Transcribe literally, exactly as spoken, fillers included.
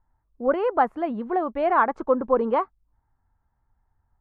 ஒரே பஸ்ல இவ்வளவு பேரை அடைச்சு கொண்டு போறீங்க.